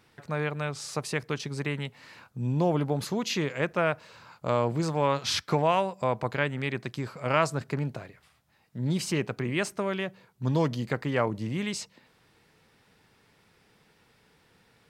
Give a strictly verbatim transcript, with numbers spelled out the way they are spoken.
наверное, со всех точек зрения. Но в любом случае это вызвало шквал, по крайней мере, таких разных комментариев. Не все это приветствовали, многие, как и я, удивились.